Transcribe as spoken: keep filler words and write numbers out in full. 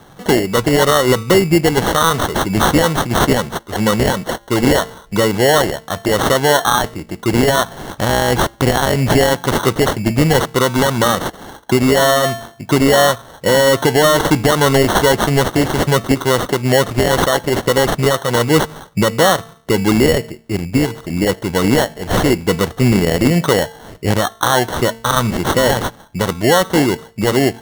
Tai, bet tai yra labai didelis šansas visiems visiems žmonėms, kurie galvoja apie savo ateitį, kurie e, sprendžia kažkokias vidinės problemas, kurie, kurie e, kovoja su demonais, atsineštais iš mokyklos, kad mokytoja sakė, iš tavęs nieko nebus. Dabar tobulėti ir dirbti Lietuvoje ir šiaip dabartinėje rinkoje yra aukso amžius. Darbuotojų gerų